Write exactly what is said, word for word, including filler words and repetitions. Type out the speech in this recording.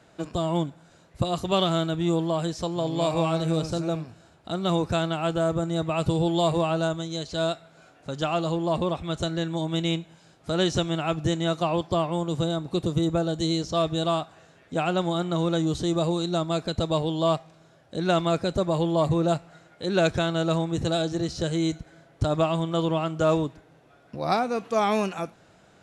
الطاعون، فأخبرها نبي الله صلى الله عليه وسلم أنه كان عذابا يبعثه الله على من يشاء، فجعله الله رحمة للمؤمنين، فليس من عبد يقع الطاعون فيمكث في بلده صابرا يعلم أنه لن يصيبه إلا ما كتبه الله إلا ما كتبه الله له إلا كان له مثل أجر الشهيد. تابعه النضر عن داود. وهذا الطاعون